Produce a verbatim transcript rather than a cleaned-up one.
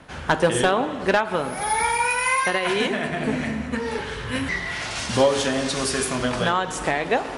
Atenção, e... gravando. Peraí. Bom, gente, vocês estão vendo aí. Não, descarga.